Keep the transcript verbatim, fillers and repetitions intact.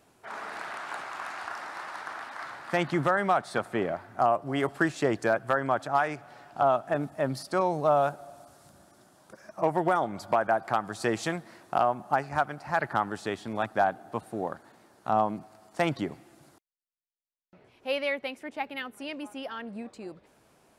Thank you very much, Sophia. Uh, we appreciate that very much. I uh, am, am still uh, overwhelmed by that conversation. Um, I haven't had a conversation like that before. Um, thank you. Hey there, thanks for checking out C N B C on YouTube.